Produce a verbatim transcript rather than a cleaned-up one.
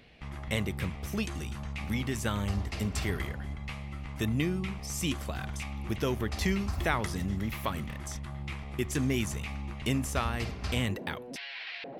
and a completely redesigned interior. The new C-Class with over two thousand refinements. It's amazing inside and out.